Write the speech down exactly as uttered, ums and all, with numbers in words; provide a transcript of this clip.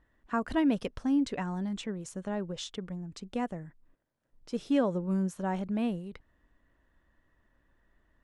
How could I make it plain to Alan and Teresa that I wished to bring them together, to heal the wounds that I had made?